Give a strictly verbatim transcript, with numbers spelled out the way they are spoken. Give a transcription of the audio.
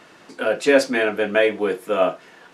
uh, chessmen have been made with uh,